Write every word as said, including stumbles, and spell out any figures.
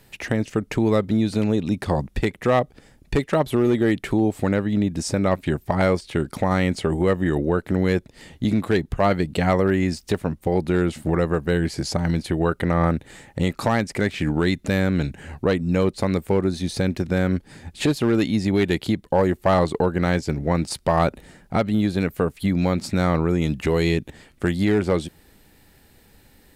transfer tool I've been using lately called PickDrop. PickDrop's a really great tool for whenever you need to send off your files to your clients or whoever you're working with. You can create private galleries, different folders for whatever various assignments you're working on, and your clients can actually rate them and write notes on the photos you send to them. It's just a really easy way to keep all your files organized in one spot. I've been using it for a few months now and really enjoy it. For years I was